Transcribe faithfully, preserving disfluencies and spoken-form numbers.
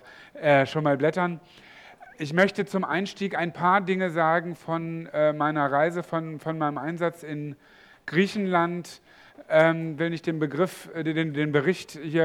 äh, schon mal blättern. Ich möchte zum Einstieg ein paar Dinge sagen von äh, meiner Reise, von, von meinem Einsatz in Griechenland. Ähm, will nicht den Begriff, äh, den, den Bericht hier